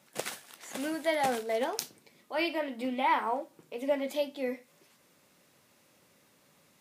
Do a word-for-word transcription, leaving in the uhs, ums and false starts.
Smooth it out a little. What you're going to do now is you're going to take your